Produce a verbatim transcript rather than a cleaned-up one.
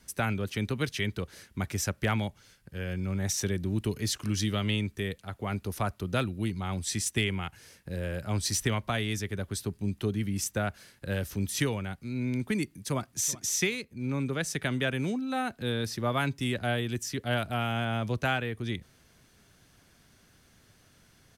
stando al cento per cento, ma che sappiamo eh, non essere dovuto esclusivamente a quanto fatto da lui, ma a un sistema, eh, a un sistema paese che da questo punto di vista eh, funziona. Mm, quindi insomma, s- se non dovesse cambiare nulla, eh, si va avanti a, elezio- a, a votare così.